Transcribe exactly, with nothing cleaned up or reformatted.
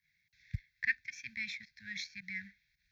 как ты себя чувствуешь себя